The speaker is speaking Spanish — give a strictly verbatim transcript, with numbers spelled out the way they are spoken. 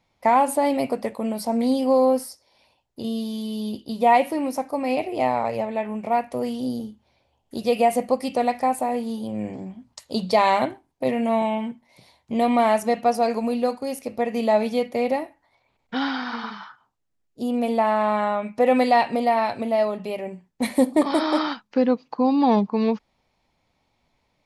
casa y me encontré con unos amigos y, y ya y fuimos a comer y a, y a hablar un rato y, y llegué hace poquito a la casa y, mm, y ya, pero no, no más, me pasó algo muy loco y es que perdí la billetera ¡Ah! y me la, pero me la, me la, me la devolvieron. ¡Ah! Pero ¿cómo? ¿Cómo?